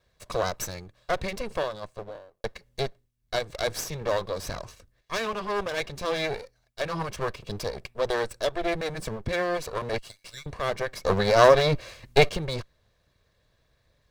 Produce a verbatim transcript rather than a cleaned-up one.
collapsing, a painting falling off the wall. Like, it, I've, I've seen it all go south. I own a home, and I can tell you, I know how much work it can take. Whether it's everyday maintenance and repairs, or making dream projects a reality, it can be